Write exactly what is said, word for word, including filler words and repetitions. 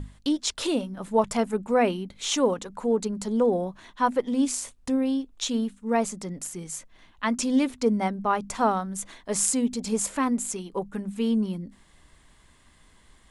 Each king of whatever grade should, according to law, have at least three chief residences, and he lived in them by terms as suited his fancy or convenience.